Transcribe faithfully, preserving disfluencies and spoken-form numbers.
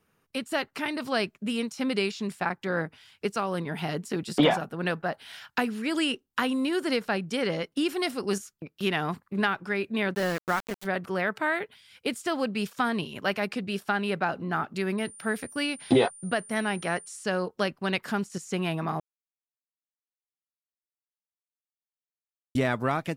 It's that kind of like the intimidation factor. It's all in your head, so it just goes yeah. out the window. But I really, I knew that if I did it, even if it was, you know, not great near the Rocket's red glare part, it still would be funny. Like I could be funny about not doing it perfectly. Yeah. But then I get so, like when it comes to singing, I'm all. Yeah, Rocket